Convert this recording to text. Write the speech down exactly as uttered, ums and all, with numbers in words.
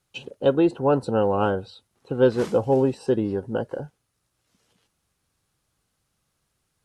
at least once in our lives, to visit the holy city of Mecca.